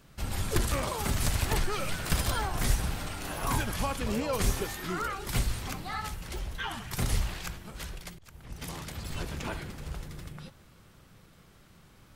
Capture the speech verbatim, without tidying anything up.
Is it hot in here or is it just fluid? Marked by the dragon.